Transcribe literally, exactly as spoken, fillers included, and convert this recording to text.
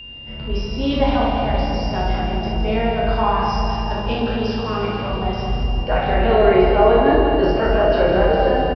We see the healthcare system having to bear the cost of increased chronic illness. Doctor Hillary Sullivan is professor of medicine